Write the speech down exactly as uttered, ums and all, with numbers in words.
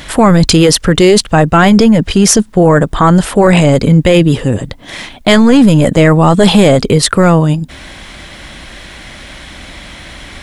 Deformity is produced by binding a piece of board upon the forehead in babyhood and leaving it there while the head is growing.